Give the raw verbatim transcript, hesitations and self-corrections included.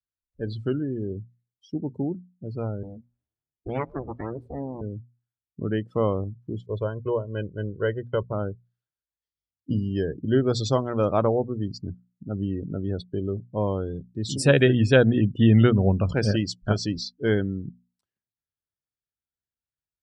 er det selvfølgelig øh, super cool. Altså, øh, mere konkurrence. Øh, nu er det ikke for at huske vores egen glorie, men, men Racquet Club har i, øh, i løbet af sæsonen været ret overbevisende, når vi, når vi har spillet. Og, øh, det er super især, det, især de indledende runder. Præcis, ja. præcis. Ja. Øhm,